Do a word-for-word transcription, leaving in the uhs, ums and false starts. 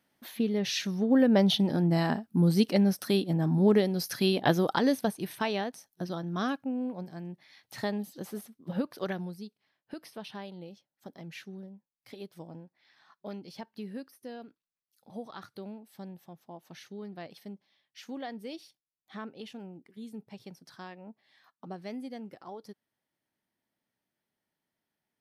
viele schwule Menschen in der Musikindustrie, in der Modeindustrie, also alles, was ihr feiert, also an Marken und an Trends, es ist höchst oder Musik höchstwahrscheinlich von einem Schwulen kreiert worden. Und ich habe die höchste Hochachtung von, von, von, von Schwulen, weil ich finde, Schwule an sich haben eh schon ein Riesenpäckchen zu tragen, aber wenn sie dann geoutet